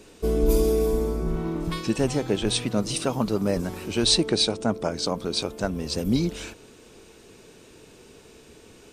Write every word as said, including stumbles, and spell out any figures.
C'est-à-dire que je suis dans différents domaines. Je sais que certains, par exemple, certains de mes amis